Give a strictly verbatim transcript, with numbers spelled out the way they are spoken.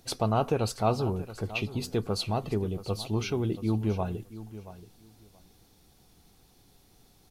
Экспонаты рассказывают, как чекисты подсматривали, подслушивали и убивали.